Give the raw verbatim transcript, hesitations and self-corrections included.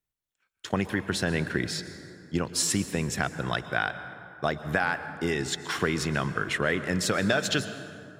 twenty-three percent increase. You don't see things happen like that. Like that is crazy numbers, right? And so, and that's just